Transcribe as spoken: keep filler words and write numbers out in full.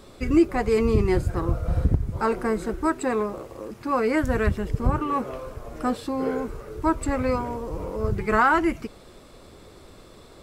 Nikad je nije nestalo, ali kad se počelo, to jezero se stvorilo, kad su počeli odgraditi.